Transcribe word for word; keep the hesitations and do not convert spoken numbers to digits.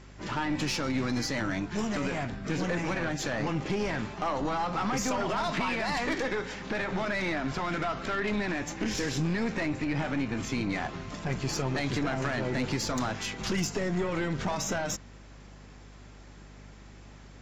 time to show you in this airing. one a m So what did I say? one p m Oh, well, I might do it at one p m But at one a m So in about thirty minutes, there's new things that you haven't even seen yet. Thank you so much. Thank you, my friend. Thank you so much. Please stay in the ordering process.